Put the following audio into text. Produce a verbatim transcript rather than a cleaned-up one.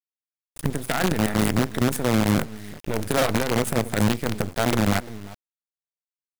انت بتتعلم، يعني ممكن مثلا لو بتلعب لعبه مثلا في امريكا انت بتتعلم